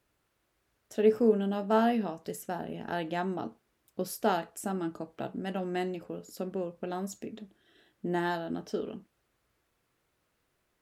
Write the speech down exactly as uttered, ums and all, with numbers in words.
Traditionen av varghat i Sverige är gammal och starkt sammankopplad med de människor som bor på landsbygden, nära naturen.